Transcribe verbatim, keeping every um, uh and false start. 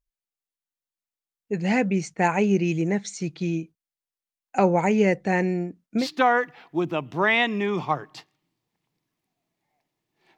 اذهبي استعيري لنفسِك أوعية م Start with a brand new heart.